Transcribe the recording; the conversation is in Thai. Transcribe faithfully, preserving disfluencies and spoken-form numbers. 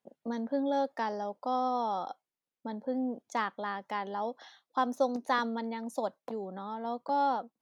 มันเพิ่งเลิกกัน แล้วก็มันเพิ่งจากลากัน แล้วความทรงจำมันยังสดอยู่เนาะ แล้วก็